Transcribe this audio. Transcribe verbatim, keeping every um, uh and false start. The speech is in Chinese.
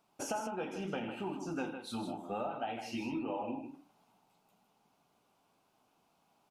三个基本数字的组合来形容。